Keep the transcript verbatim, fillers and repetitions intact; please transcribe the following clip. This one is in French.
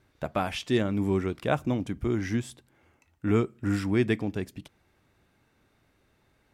T'as pas acheté un nouveau jeu de cartes, non, tu peux juste le, le jouer dès qu'on t'a expliqué.